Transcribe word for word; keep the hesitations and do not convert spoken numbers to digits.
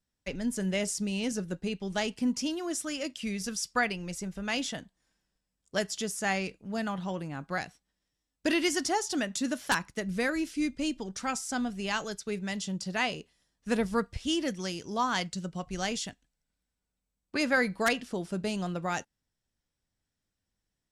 statements and their smears of the people they continuously accuse of spreading misinformation. Let's just say we're not holding our breath. But it is a testament to the fact that very few people trust some of the outlets we've mentioned today that have repeatedly lied to the population. We are very grateful for being on the right